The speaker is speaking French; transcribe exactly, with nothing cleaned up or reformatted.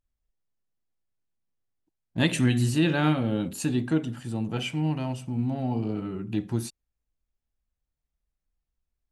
Mec, je me disais là, euh, tu sais, l'école, ils présentent vachement là en ce moment euh, des possibilités.